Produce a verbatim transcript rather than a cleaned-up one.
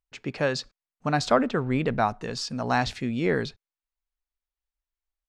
because when I started to read about this in the last few years,